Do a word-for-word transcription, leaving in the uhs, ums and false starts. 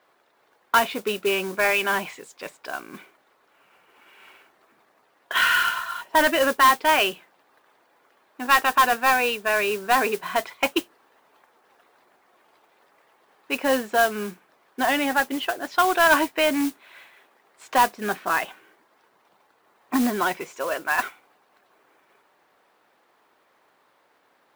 I should be being very nice. It's just, um, I've had a bit of a bad day. In fact, I've had a very, very, very bad day. Because, um, not only have I been shot in the shoulder, I've been stabbed in the thigh. And the knife is still in there.